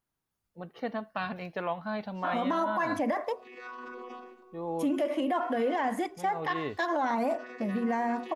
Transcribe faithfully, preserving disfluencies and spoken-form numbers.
มันแค่น้ำตาลเองจะร้องไห้ทำไมHọ có bao quanh trái đất ấy. หยุด Chính cái khí độc đấy là giết ไม่ chết เอา các ดิ các loài ấy, bởi vì là